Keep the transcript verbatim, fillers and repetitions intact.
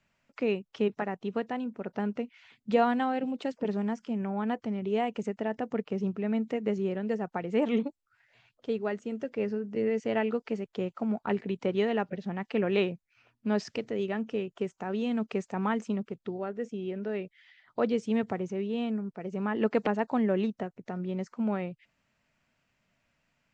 que, que para ti fue tan importante, ya van a haber muchas personas que no van a tener idea de qué se trata porque simplemente decidieron desaparecerlo, que igual siento que eso debe ser algo que se quede como al criterio de la persona que lo lee. No es que te digan que, que está bien o que está mal, sino que tú vas decidiendo de, oye, sí, me parece bien o me parece mal. Lo que pasa con Lolita, que también es como de,